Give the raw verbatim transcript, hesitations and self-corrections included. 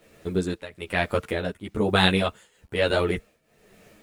Különböző technikákat kellett kipróbálnia, például itt